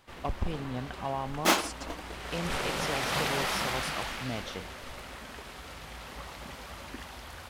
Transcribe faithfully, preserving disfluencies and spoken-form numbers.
opinion, our most inexhaustible source of magic.